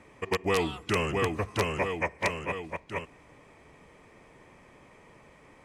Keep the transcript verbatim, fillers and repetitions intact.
Well done. Well done. Well done. Well done.